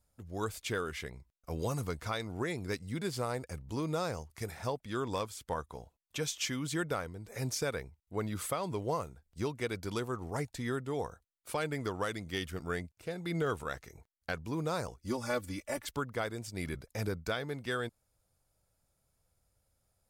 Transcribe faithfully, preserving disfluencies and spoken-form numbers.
worth cherishing. A one-of-a-kind ring that you design at Blue Nile can help your love sparkle. Just choose your diamond and setting. When you've found the one, you'll get it delivered right to your door. Finding the right engagement ring can be nerve-wracking. At Blue Nile, you'll have the expert guidance needed and a diamond guarantee.